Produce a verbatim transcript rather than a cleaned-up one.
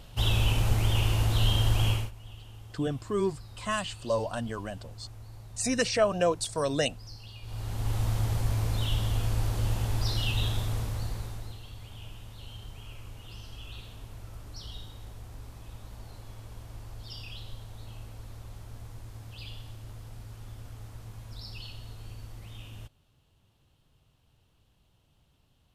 To improve cash flow on your rentals. See the show notes for a link.